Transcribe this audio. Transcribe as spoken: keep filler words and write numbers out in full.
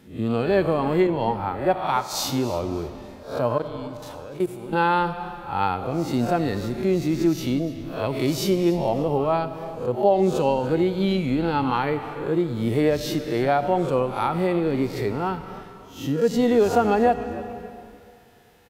原來咧佢話我希望行一百次來回就可以籌一啲款啦。啊，咁善心人士捐少少錢，有幾千英鎊都好啊，就幫助嗰啲醫院啊買嗰啲儀器啊設備啊，幫助打輕呢個疫情啦。殊不知呢個新聞一